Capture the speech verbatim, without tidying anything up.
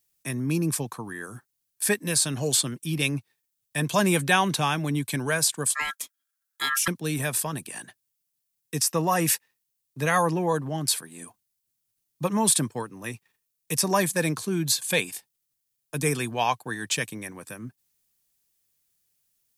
and meaningful career, fitness and wholesome eating, and plenty of downtime when you can rest, reflect, and simply have fun again. It's the life that our Lord wants for you. But most importantly, it's a life that includes faith, a daily walk where you're checking in with Him,